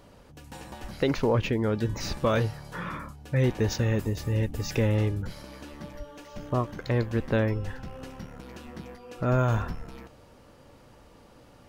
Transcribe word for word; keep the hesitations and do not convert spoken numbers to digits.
Thanks for watching, audience. Bye. I hate this, I hate this, I hate this game. Fuck everything. Ah.